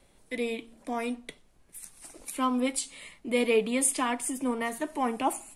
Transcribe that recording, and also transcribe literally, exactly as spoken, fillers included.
point from which their radius starts is known as the point of